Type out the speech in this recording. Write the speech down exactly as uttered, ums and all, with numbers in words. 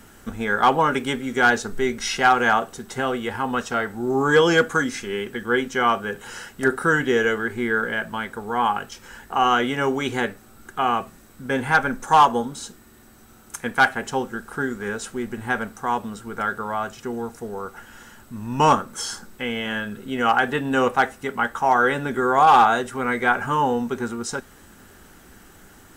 here. I wanted to give you guys a big shout out to tell you how much I really appreciate the great job that your crew did over here at my garage. Uh, you know, we had uh, been having problems. In fact, I told your crew this. We'd been having problems with our garage door for months, and you know, I didn't know if I could get my car in the garage when I got home because it was such